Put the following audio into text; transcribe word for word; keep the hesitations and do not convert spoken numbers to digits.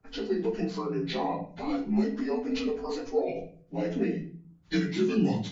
actively looking for a new job, but might be open to the perfect role, like me. In a given month,